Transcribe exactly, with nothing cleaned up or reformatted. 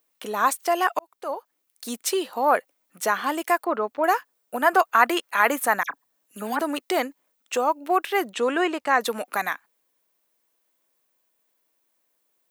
ᱠᱞᱟᱥ ᱪᱟᱞᱟᱜ ᱚᱠᱛᱚ ᱠᱤᱪᱷᱤ ᱦᱚᱲ ᱡᱟᱦᱟᱸ ᱞᱮᱠᱟ ᱠᱚ ᱨᱚᱯᱚᱲᱟ ᱚᱱᱟ ᱫᱚ ᱟᱹᱰᱤ ᱟᱹᱲᱤᱥᱟᱱᱟᱜ ᱾ ᱱᱚᱶᱟ ᱫᱚ ᱢᱤᱫᱴᱟᱝ ᱪᱚᱠᱵᱳᱨᱰ ᱨᱮ ᱡᱳᱞᱳᱭ ᱞᱮᱠᱟ ᱟᱸᱡᱚᱢᱚᱜ ᱠᱟᱱᱟ ᱾